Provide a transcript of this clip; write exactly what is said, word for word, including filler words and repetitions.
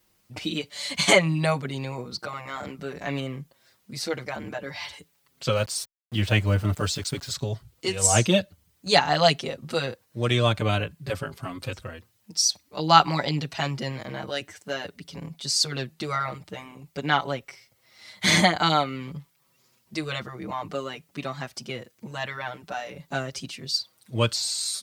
be, and nobody knew what was going on. But, I mean, we sort of gotten better at it. So that's your takeaway from the first six weeks of school? Do it's, you like it? Yeah, I like it, but... What do you like about it different from fifth grade? It's a lot more independent, and I like that we can just sort of do our own thing, but not, like, um, do whatever we want, but, like, we don't have to get led around by uh, teachers. What's